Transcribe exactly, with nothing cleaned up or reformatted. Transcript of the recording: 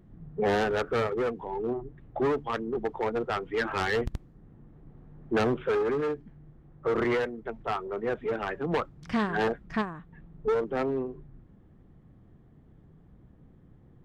นะแล้วก็เรื่องของครุภัณฑ์อุปกรณ์ต่างๆเสียหายหนังสือเรียนต่างๆเหล่านี้เสียหายทั้งหมดค่ะนะค่ะรวมทั้ง